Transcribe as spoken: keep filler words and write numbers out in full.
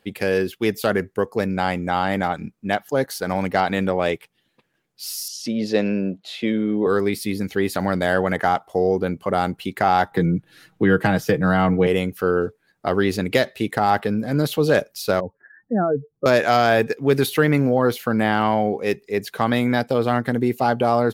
because we had started Brooklyn Nine-Nine on Netflix and only gotten into like season two, early season three, somewhere in there when it got pulled and put on Peacock. And we were kind of sitting around waiting for a reason to get Peacock. And, and this was it. So, you know, but uh, with the streaming wars for now, it it's coming that those aren't going to be five dollars.